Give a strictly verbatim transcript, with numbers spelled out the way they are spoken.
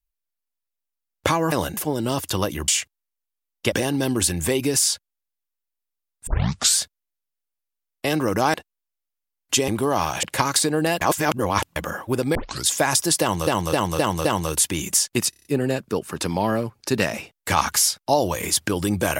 Powerful enough to let your get band members in Vegas and Rhode Island. Jam Garage, Cox Internet, fiber with America's fastest download, download, download, download, download speeds. It's internet built for tomorrow, today. Cox, always building better.